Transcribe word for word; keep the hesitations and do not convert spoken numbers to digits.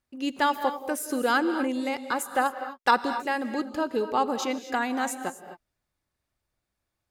गितां फक्त सुरान म्हणिल्लें आसता तातूंतल्यान बुध्द घेवपा भशेन कांय नासता